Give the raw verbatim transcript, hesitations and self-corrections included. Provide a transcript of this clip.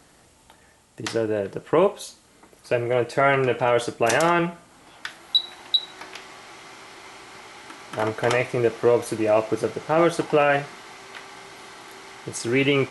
These are the, the probes. So I'm going to turn the power supply on. I'm connecting the probes to the outputs of the power supply. It's reading